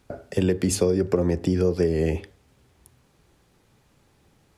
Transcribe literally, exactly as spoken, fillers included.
el episodio prometido de